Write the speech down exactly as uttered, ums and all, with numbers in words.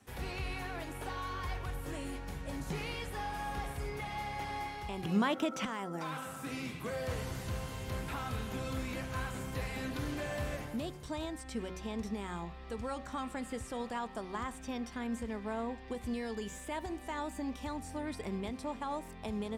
And Micah Tyler. Make plans to attend now. The World Conference is sold out the last ten times in a row with nearly seven thousand counselors in mental health and ministry.